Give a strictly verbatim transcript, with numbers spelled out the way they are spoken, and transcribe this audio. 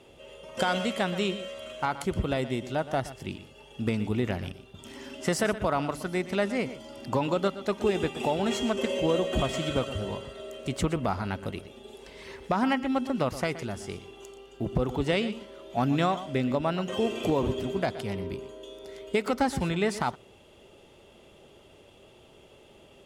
କାନ୍ଦି କାନ୍ଦି ଆଖି ଫୁଲାଇ ଦେଇଥିଲା ତା ସ୍ତ୍ରୀ ବେଙ୍ଗୁଲି ରାଣୀ। ଶେଷରେ ପରାମର୍ଶ ଦେଇଥିଲା ଯେ ଗଙ୍ଗଦତ୍ତକୁ ଏବେ କୌଣସି ମତେ କୂଅରୁ ଖସିଯିବାକୁ ହେବ, କିଛି ଗୋଟେ ବାହାନା କରି। ବାହାନାଟି ମଧ୍ୟ ଦର୍ଶାଇଥିଲା ସେ ଉପରକୁ ଯାଇ ଅନ୍ୟ ବେଙ୍ଗମାନଙ୍କୁ କୂଅ ଭିତରକୁ ଡାକି ଆଣିବି। ଏକଥା ଶୁଣିଲେ ସାପ